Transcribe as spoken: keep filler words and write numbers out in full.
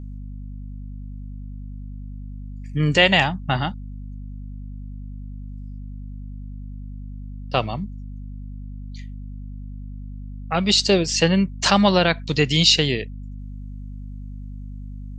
Dene ya. Aha. Tamam. Abi işte senin tam olarak bu dediğin şeyi